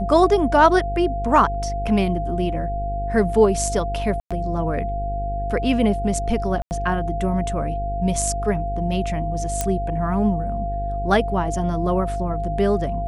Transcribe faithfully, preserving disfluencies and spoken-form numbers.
"Golden Goblet be brought," commanded the leader, her voice still carefully lowered. For even if Miss Pickelette was out of the dormitory, Miss Scrimp, the matron, was asleep in her own room, likewise on the lower floor of the building,